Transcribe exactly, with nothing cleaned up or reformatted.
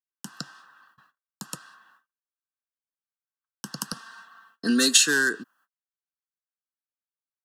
And make sure